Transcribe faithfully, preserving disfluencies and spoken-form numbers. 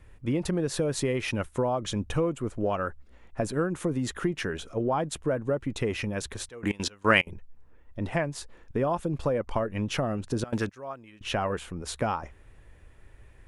The intimate association of frogs and toads with water has earned for these creatures a widespread reputation as custodians of rain, and hence they often play a part in charms designed to draw needed showers from the sky.